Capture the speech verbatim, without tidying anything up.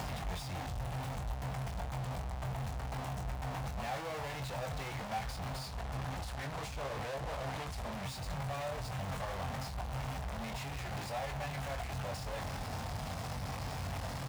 received. Now you are ready to update your Maximus. The screen will show available updates from your system files and car lines. You may choose your desired manufacturers by selecting